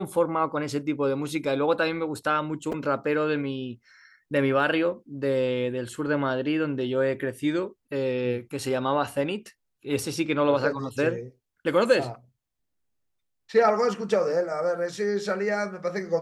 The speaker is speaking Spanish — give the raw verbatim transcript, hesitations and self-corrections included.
formado con ese tipo de música. Y luego también me gustaba mucho un rapero de mi, de mi barrio, de, del sur de Madrid, donde yo he crecido, eh, que se llamaba Zenith. Ese sí que no lo vas a conocer. Sí. ¿Le conoces? Ah. Sí, algo he escuchado de él. A ver, ese salía, me parece que con